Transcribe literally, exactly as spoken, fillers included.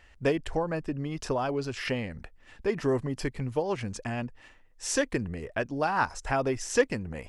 They tormented me till I was ashamed. They drove me to convulsions and sickened me. At last, how they sickened me!